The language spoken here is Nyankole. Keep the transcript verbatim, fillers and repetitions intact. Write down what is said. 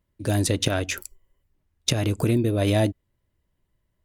Ekiganza kyakyo kyarekura embeba yakyo.